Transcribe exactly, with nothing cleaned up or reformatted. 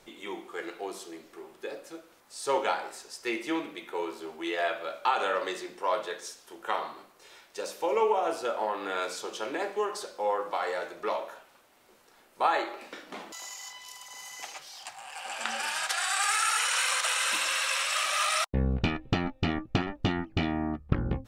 you can also improve that. So guys, stay tuned because we have other amazing projects to come. Just follow us on uh, social networks or via the blog. Bye!